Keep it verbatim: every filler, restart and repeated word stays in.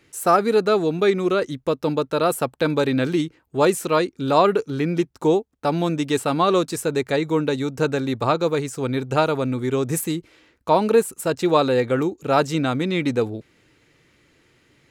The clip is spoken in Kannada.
ಸಾವಿರದ ಒಂಬೈನೂರ ಇಪ್ಪತ್ತೊಂಬತ್ತರ ಸೆಪ್ಟೆಂಬರಿನಲ್ಲಿ, ವೈಸ್ರಾಯ್ ಲಾರ್ಡ್ ಲಿನ್ಲಿತ್ಗೋ ತಮ್ಮೊಂದಿಗೆ ಸಮಾಲೋಚಿಸದೆ ಕೈಗೊಂಡ ಯುದ್ಧದಲ್ಲಿ ಭಾಗವಹಿಸುವ ನಿರ್ಧಾರವನ್ನು ವಿರೋಧಿಸಿ, ಕಾಂಗ್ರೆಸ್ ಸಚಿವಾಲಯಗಳು ರಾಜೀನಾಮೆ ನೀಡಿದವು.